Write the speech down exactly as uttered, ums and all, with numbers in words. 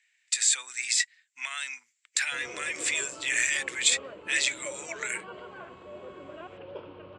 to sow these mind time minefields in your head, which, as you grow older,